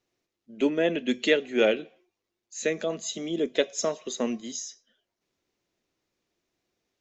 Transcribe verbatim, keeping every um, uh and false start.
Domaine de Kerdual, cinquante-six mille quatre cent soixante-dix